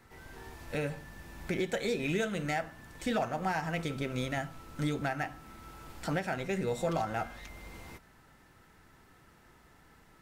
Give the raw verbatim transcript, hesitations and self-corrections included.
เออเป็นอีสเตอร์เอ็กอีกเรื่องหนึ่งนะครับที่หลอนมากๆในเกมเกมนี้นะในยุคนั้นน่ะทำได้ขนาดนี้ก็ถือว่าโคตรหลอนแล้ว